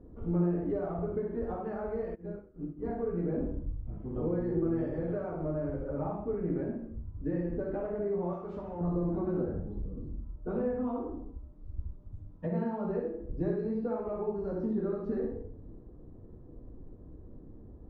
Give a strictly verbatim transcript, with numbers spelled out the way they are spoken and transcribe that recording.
মানে ইয়া আপনি প্র্যাকটিস আপনি আগে এটা ইয়া করে নেবেন, ওই মানে এটা মানে রাফ করে নেবেন যে এটা কাটাকাটি হওয়ার সম্ভাবনা তখন কমে যায়। তাহলে এখন এখানে আমাদের যে জিনিসটা আমরা বলতে চাচ্ছি সেটা হচ্ছে